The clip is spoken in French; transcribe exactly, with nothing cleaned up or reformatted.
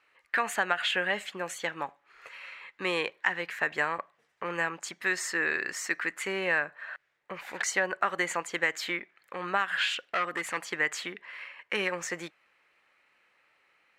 quand ça marcherait financièrement. Mais avec Fabien, on a un petit peu ce, ce côté, euh, on fonctionne hors des sentiers battus, on marche hors des sentiers battus, et on se dit